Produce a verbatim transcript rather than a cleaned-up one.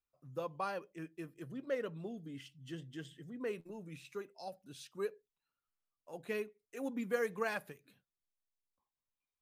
the Bible. If if we made a movie, just just if we made movies straight off the script, okay, it would be very graphic.